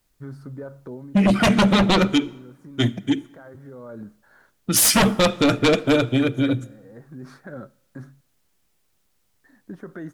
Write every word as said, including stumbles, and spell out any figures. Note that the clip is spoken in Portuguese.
Viu subatômico, assim, no piscar de olhos. É, deixa, deixa eu pensar.